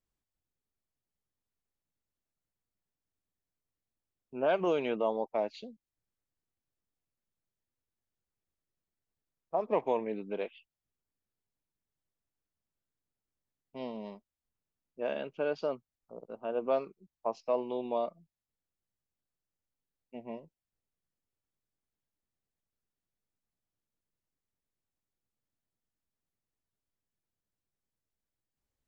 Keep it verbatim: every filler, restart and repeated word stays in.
Nerede oynuyordu Amokachi? Santrafor muydu direkt? Hmm. Ya enteresan. Hani ben Pascal Nouma. Hı hı.